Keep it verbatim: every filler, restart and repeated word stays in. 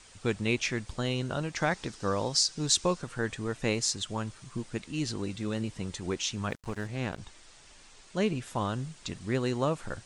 good-natured, plain, unattractive girls who spoke of her to her face as one who could easily do anything to which she might put her hand. Lady Fawn did really love her,